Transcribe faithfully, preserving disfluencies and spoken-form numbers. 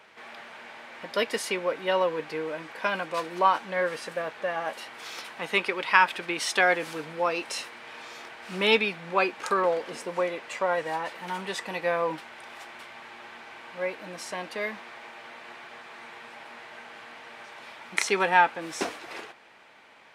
I'd like to see what yellow would do. I'm kind of a lot nervous about that. I think it would have to be started with white. Maybe white pearl is the way to try that. And I'm just going to go right in the center and see what happens.